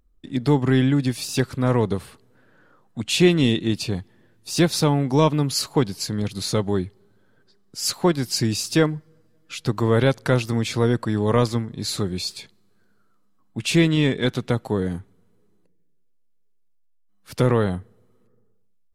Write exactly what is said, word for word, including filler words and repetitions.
и добрые люди всех народов. Учения эти все в самом главном сходятся между собой. Сходятся и с тем, что говорят каждому человеку его разум и совесть. Учение это такое. Второе.